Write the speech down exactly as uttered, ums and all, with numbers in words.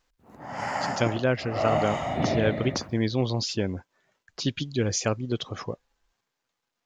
C'est un village-jardin qui abrite des maisons anciennes, typiques de la Serbie d'autrefois.